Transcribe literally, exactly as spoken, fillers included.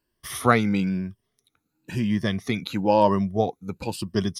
framing who you then think you are and what the possibilities